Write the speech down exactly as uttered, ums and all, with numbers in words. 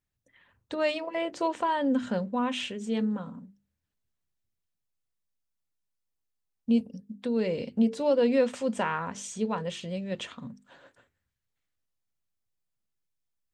对，因为做饭很花时间嘛。你对你做的越复杂，洗碗的时间越长。